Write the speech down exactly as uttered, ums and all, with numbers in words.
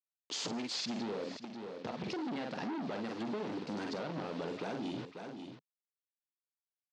switch gitu ya. Tapi kan kenyataannya banyak juga yang di tengah jalan malah balik lagi.